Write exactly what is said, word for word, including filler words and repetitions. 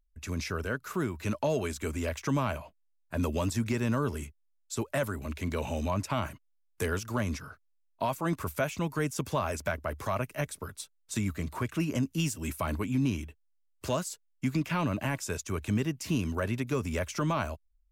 to ensure their crew can always go the extra mile, and the ones who get in early so everyone can go home on time. There's Grainger, offering professional-grade supplies backed by product experts so you can quickly and easily find what you need. Plus, you can count on access to a committed team ready to go the extra mile